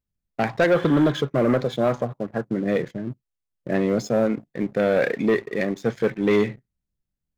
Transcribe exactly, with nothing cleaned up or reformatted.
هحتاج اخد منك شويه معلومات عشان اعرف احكم حكم نهائي، فاهم؟ يعني مثلا انت ليه يعني مسافر ليه؟